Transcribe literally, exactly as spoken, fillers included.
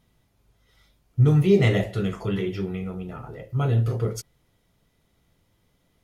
Non viene eletto nel collegio uninominale, ma nel proporzionale.